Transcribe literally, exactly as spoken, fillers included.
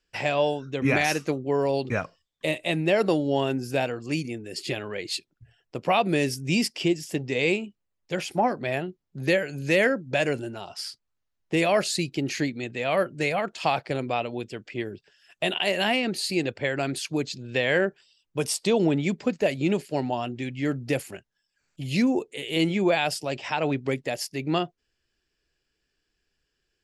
hell. They're yes. mad at the world. Yeah. And, and they're the ones that are leading this generation. The problem is these kids today, they're smart, man. They're they're better than us. They are seeking treatment. They are they are talking about it with their peers. And I, and I am seeing a paradigm switch there. But still, when you put that uniform on, dude, you're different. You and you ask, like, how do we break that stigma?